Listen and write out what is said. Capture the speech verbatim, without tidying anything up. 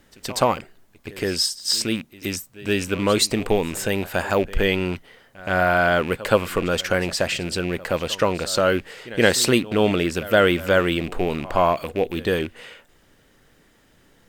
to time, because sleep is is the most important thing for helping uh, recover from those training sessions and recover stronger. So, you know, sleep normally is a very, very important part of what we do.